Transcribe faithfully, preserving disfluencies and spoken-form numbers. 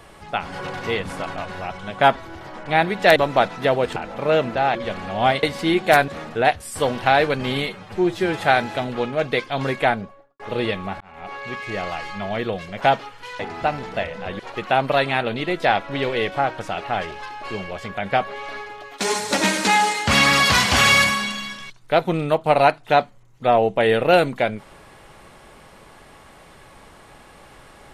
ต่างประเทศสหรัฐนะครับงานวิจัยบำบัดเยาวชนเริ่มได้อย่างน้อยชี้กันและส่งท้ายวันนี้ผู้เชี่ยวชาญกังวลว่าเด็กอเมริกันเรียนมหาวิทยาลัยน้อยลงนะครับตั้งแต่อายุติดตามรายงานเหล่านี้ได้จาก วี โอ เอ ภาคภาษาไทยกรุงวอชิงตันครับครับคุณนพรัตน์ครับเราไปเริ่มกัน